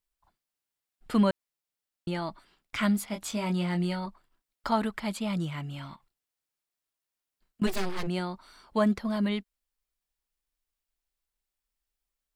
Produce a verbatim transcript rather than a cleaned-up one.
부모여 감사치 아니하며 거룩하지 아니하며 무장하며 원통함을